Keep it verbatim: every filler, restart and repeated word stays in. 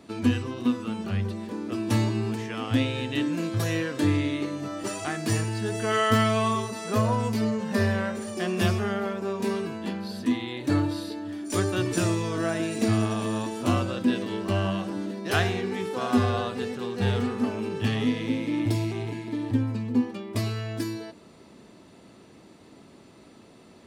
Middle of the night, the moon was shining clearly. I met a girl with golden hair, and never the one did see us. With a do-ra-ya, father diddle-ha, di-re-fa, diddle-der-rum-day.